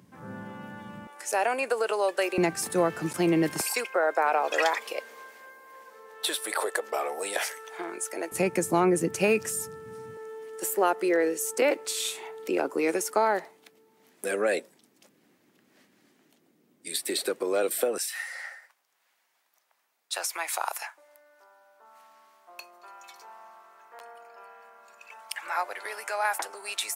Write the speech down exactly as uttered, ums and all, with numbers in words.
Because I don't need the little old lady next door complaining to the super about all the racket. Just be quick about it, will ya? Oh, it's gonna take as long as it takes. The sloppier the stitch, the uglier the scar. That right. You stitched up a lot of fellas. Just my father. Ma would really go after Luigi's